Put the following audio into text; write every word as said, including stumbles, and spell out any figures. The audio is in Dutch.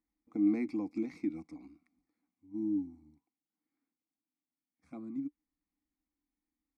Welke meetlat leg je dat dan? Oeh. Gaan we een nieuwe...